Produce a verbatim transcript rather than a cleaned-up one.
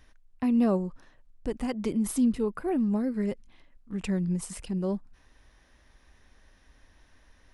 "I know, but that didn't seem to occur to Margaret," returned Missus Kendall.